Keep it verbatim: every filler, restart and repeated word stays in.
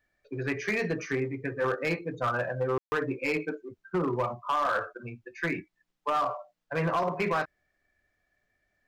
because they treated the tree because there were aphids on it, and they were worried the aphids would poo on cars beneath the tree. Well, I mean, all the people